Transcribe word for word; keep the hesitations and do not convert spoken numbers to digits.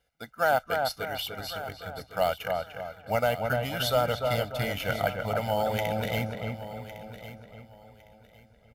the graphics that are specific to the project. When I produce out of Camtasia, I put them all in